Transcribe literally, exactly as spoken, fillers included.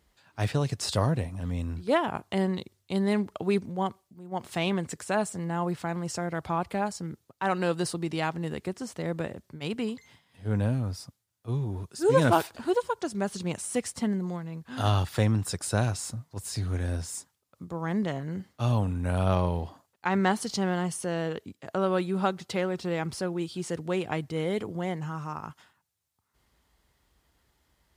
I feel like it's starting. I mean, yeah. And, and then we want, we want fame and success. And now we finally started our podcast, and I don't know if this will be the avenue that gets us there, but maybe. Who knows? Ooh, who the fuck? Of, who the fuck does message me at six ten in the morning? Uh, fame and success. Let's see who it is. Brendan. Oh no! I messaged him and I said, "Lol, you hugged Taylor today. I'm so weak." He said, "Wait, I did. When? Haha."